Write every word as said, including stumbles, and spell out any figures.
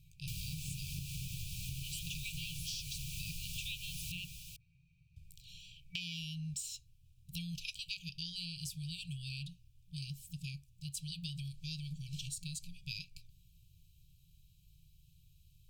And they're talking about how Ella is really annoyed with the fact that's really bothering, bothering her that Jessica is coming back.